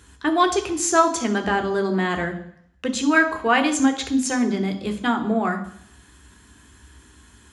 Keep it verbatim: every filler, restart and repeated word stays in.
I want to consult him about a little matter, but you are quite as much concerned in it, if not more.